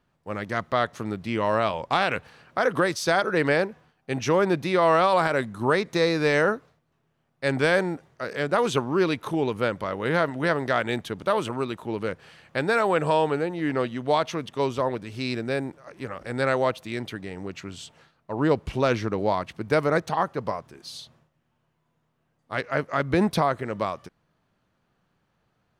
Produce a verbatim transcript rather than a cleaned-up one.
when I got back from the D R L. I had a, I had a great Saturday, man. Enjoying the D R L. I had a great day there. And then, uh, and that was a really cool event, by the way. We haven't, we haven't gotten into it, but that was a really cool event. And then I went home, and then, you know, you watch what goes on with the Heat, and then, you know, and then I watched the Inter game, which was a real pleasure to watch. But, Devin, I talked about this. I, I've, I've been talking about this.